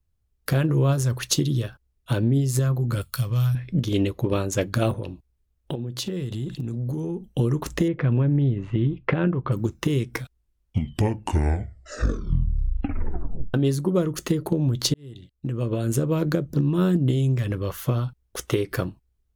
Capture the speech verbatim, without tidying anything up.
kandi waaza kukirya amaizi ago gakaba gaine kubanza gaahwamu. Omuceeri nigwo orikuteekamu amaizi kandi okaguteeka mpaka amaizi gu barikuteeka omu muceeri nibabanza baagapima ninga nibafa kuteekamu.